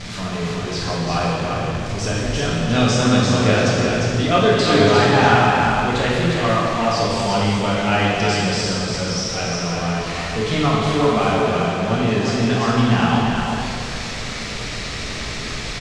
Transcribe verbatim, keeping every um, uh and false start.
It's called BioDive. Is that your gem? No, it's not my gem. Yeah, that's the other two I have, which I think are also funny, but I dismiss them because I don't know why. They came out before BioDive. One is In the Army Now.